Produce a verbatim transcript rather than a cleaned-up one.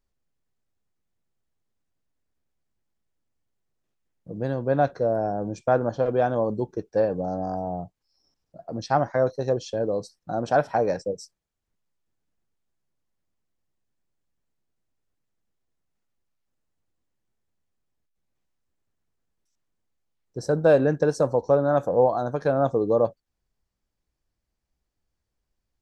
وبيني وبينك آه، مش بعد ما شباب يعني ودوك كتاب، انا مش هعمل حاجه كده كده بالشهاده اصلا، انا مش عارف حاجه اساسا. تصدق اللي انت لسه مفكر ان انا في عو... انا فاكر ان انا في تجاره.